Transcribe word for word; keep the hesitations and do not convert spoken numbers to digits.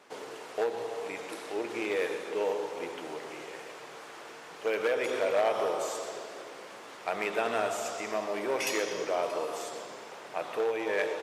od liturgije do liturgije. To je velika radost, a mi danas imamo još jednu radost, a to je